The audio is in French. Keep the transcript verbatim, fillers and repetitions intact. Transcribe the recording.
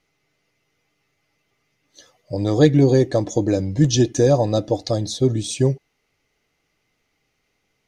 On ne réglerait qu'un problème budgétaire en apportant une solution.